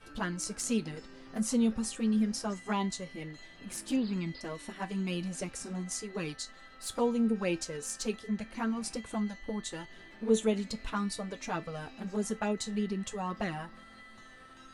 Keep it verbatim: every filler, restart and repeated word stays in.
plan succeeded, and Signor Pastrini himself ran to him, excusing himself for having made His Excellency wait, scolding the waiters, taking the candlestick from the porter, who was ready to pounce on the traveller, and was about to lead him to Albert.